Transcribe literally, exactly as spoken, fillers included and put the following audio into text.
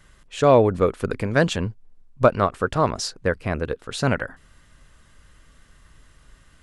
Shaw would vote for the convention, but not for Thomas, their candidate for senator.